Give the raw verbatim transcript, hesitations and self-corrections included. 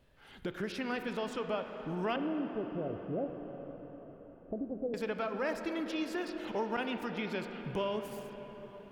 The Christian life is also about running for Christ, yes? Some people say, is it about resting in Jesus or running for Jesus? Both.